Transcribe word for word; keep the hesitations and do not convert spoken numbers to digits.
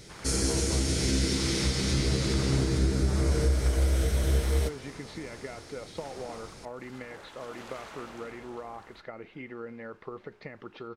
As you can see, I got uh, salt water already mixed, already buffered, ready to rock. It's got a heater in there, perfect temperature.